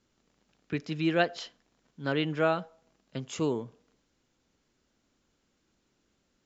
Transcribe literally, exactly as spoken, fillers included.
Pritiviraj Narendra and Choor